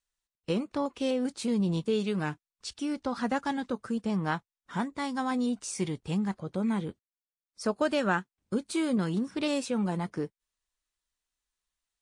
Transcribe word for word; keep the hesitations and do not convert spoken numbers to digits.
円筒形宇宙に似ているが、地球と裸の得意点が反対側に位置する点が異なる。そこでは宇宙のインフレーションがなく、